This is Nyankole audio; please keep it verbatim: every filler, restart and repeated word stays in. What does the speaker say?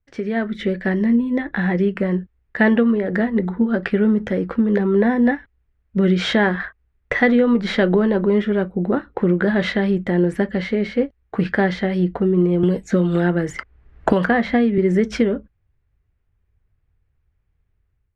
kiri aha bucweka nana ahari igana kandi omuyaga niguhuha kilomita ikumi na munaana buri shaaha. Tihariyo mugisha gwona gw'enjura kugwa kuruga aha shaaha itaano z'akasheshe kuhika aha shaaha ikumi n'emwe z'omumwabazyo. Konka aha shaaha ibiri z'ekiro